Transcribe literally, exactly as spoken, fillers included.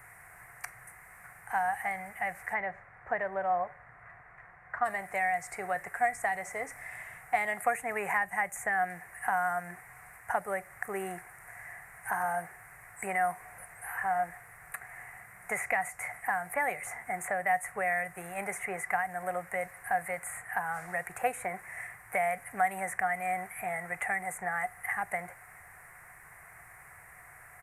Uh, and I've kind of put a little comment there as to what the current status is. And unfortunately, we have had some um, publicly, uh, you know, uh, discussed um, failures. And so that's where the industry has gotten a little bit of its um, reputation, that money has gone in and return has not happened.